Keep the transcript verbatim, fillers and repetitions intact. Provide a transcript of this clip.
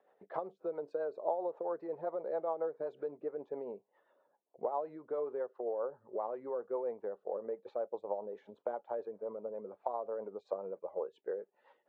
He comes to them and says, all authority in heaven and on earth has been given to me. While you go, therefore, while you are going, therefore, make disciples of all nations, baptizing them in the name of the Father, and of the Son, and of the Holy Spirit,